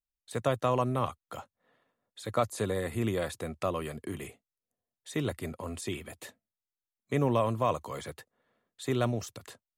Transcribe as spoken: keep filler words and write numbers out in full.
Se taitaa olla naakka. Se katselee hiljaisten talojen yli. Silläkin on siivet. Minulla on valkoiset, sillä mustat.